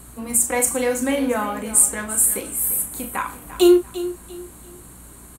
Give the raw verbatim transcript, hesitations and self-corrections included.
Momentos para escolher os melhores para vocês. Que tal?